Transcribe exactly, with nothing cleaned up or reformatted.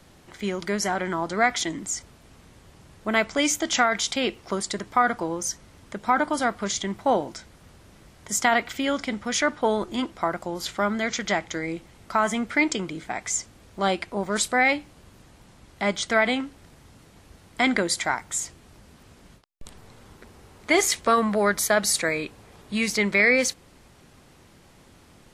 The field goes out in all directions. When I place the charged tape close to the particles, the particles are pushed and pulled. The static field can push or pull ink particles from their trajectory, causing printing defects, like overspray, edge threading, and ghost tracks. This foam board substrate, used in various